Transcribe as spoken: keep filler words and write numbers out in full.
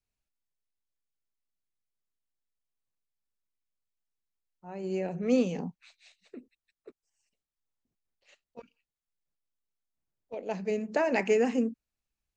Ay, Dios mío, por, por las ventanas quedas en...